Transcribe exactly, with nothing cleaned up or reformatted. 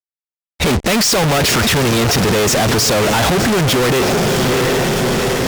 Hey, thanks so much for tuning in to today's episode. I hope you enjoyed it.